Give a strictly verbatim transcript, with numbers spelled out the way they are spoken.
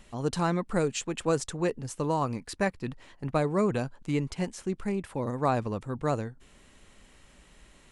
While the time approached which was to witness the long-expected, and by Rhoda the intensely prayed-for arrival of her brother.